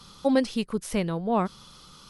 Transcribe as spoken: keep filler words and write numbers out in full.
moment he could say no more,